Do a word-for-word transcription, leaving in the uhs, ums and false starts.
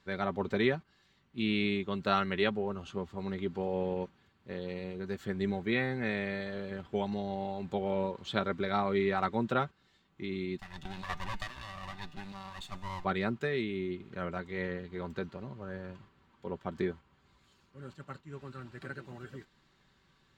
de cara a portería. Y contra Almería, pues bueno, fue un equipo eh, que defendimos bien, eh, jugamos un poco, o sea, replegado y a la contra. Y también tuvimos la pelota, ¿no? La verdad que tuvimos esas variantes y la verdad que, que contento, ¿no? por, por los partidos. Bueno, este partido contra Antequera, ¿qué podemos decir?